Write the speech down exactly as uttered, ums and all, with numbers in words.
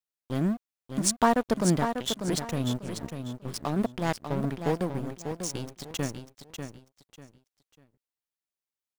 In spite of the conductor's restraining order, he was on the platform before the wheels had ceased to turn.